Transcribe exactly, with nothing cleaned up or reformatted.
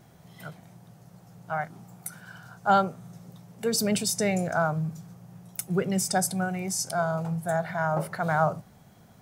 Okay. All right. Um, there's some interesting um, witness testimonies um, that have come out